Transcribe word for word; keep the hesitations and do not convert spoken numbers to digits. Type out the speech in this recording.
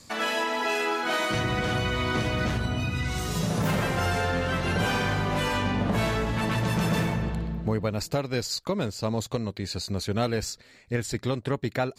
Muy buenas tardes. Comenzamos con noticias nacionales. El ciclón tropical